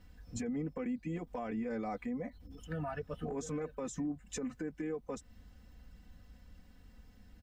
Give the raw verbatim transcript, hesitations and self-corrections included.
जमीन पड़ी थी वो पहाड़िया इलाके में, उसमें हमारे पशु उसमें पशु चलते थे और पशु